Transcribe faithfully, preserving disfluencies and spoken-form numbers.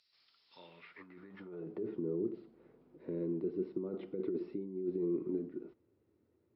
of individual diff notes, and this is much better seen using the